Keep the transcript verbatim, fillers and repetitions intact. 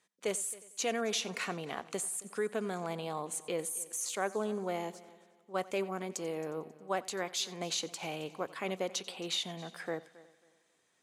this generation coming up, this group of millennials is struggling with what they want to do, what direction they should take, what kind of education or career